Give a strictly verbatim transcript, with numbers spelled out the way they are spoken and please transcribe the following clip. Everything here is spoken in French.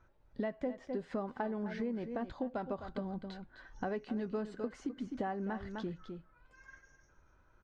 La tête de forme allongée n'est pas trop importante, avec une bosse occipitale marquée.